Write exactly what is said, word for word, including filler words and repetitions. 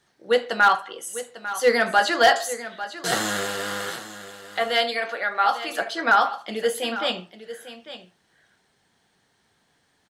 with the mouthpiece. With the mouthpiece. So you're going to buzz your lips. So you're going to buzz your lips. And then you're going to put your mouthpiece up to your mouth and do the same thing. And do the same thing.